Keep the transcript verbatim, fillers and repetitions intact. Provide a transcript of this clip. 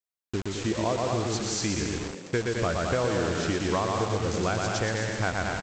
She ought to have succeeded. That by failure she had robbed him of his last chance to have